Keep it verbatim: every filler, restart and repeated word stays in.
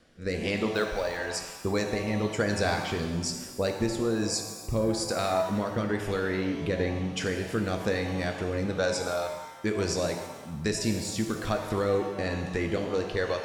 They handled their players, the way that they handled transactions. Like, this was post uh, Marc-Andre Fleury getting traded for nothing after winning the Vezina. It was like, this team is super cutthroat and they don't really care about